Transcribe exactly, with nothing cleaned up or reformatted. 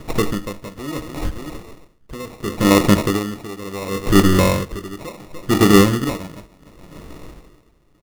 för sin fasta båt till västkusten och tänkte de frågade var till, till U S A. Hur går det med grannarna?